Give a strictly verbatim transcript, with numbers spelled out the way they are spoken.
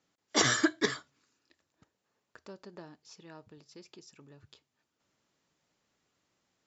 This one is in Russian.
кто то да сериал полицейский с рублевки